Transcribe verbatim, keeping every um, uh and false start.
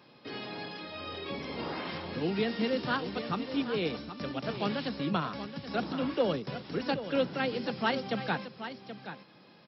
โรงเรียนเทเรซาอุปถัมภ์ทีมเอจังหวัดนครราชสีมาสนับสนุนโดยบริษัทเกลือไกรเอ็นเตอร์ไพรส์จำกัด